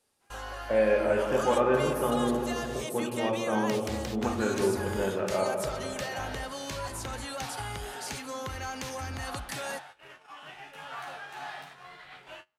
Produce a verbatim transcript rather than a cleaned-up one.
É, as temporadas não são continuação umas das outras, né? A-